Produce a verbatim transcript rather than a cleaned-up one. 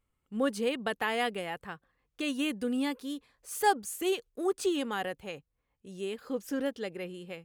مجھے بتایا گیا تھا کہ یہ دنیا کی سب سے اونچی عمارت ہے۔ یہ خوبصورت لگ رہی ہے!